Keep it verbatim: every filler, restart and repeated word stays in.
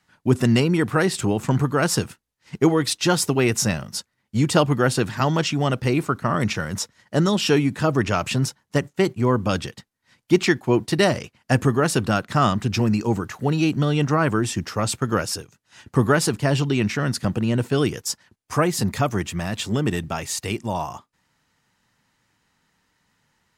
with the Name Your Price tool from Progressive. It works just the way it sounds. You tell Progressive how much you want to pay for car insurance, and they'll show you coverage options that fit your budget. Get your quote today at Progressive dot com to join the over twenty-eight million drivers who trust Progressive. Progressive Casualty Insurance Company and Affiliates. Price and coverage match limited by state law.